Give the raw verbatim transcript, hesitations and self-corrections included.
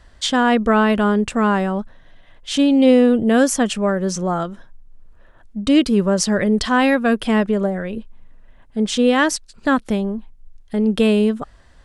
shy bride on trial, she knew no such word as love. Duty was her entire vocabulary, and she asked nothing and gave